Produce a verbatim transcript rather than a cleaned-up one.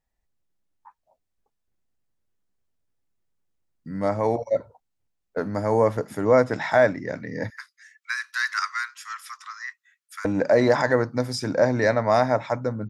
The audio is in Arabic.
ما هو ما هو في في الوقت الحالي يعني تعبان شويه الفتره دي، فاي حاجه بتنافس الاهلي انا معاها لحد ما